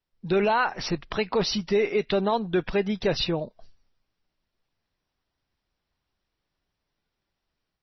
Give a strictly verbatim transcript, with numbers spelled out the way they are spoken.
De là cette précocité étonnante de prédication.